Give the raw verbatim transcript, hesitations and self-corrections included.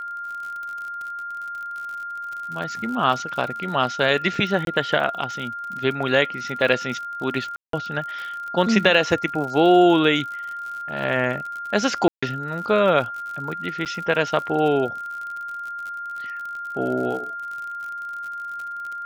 Mas que massa, cara, que massa. É difícil a gente achar, assim, ver mulher que se interessa em- por esporte, né? Quando se Uhum. interessa é tipo vôlei, é, essas coisas. Nunca. É muito difícil se interessar por, por